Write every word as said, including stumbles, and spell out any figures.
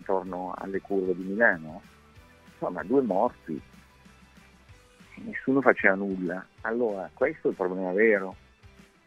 intorno alle curve di Milano, insomma due morti, nessuno faceva nulla. Allora questo è il problema vero.